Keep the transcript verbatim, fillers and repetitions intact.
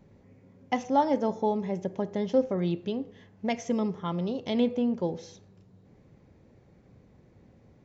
As long as the home has the potential for reaping maximum harmony anything goes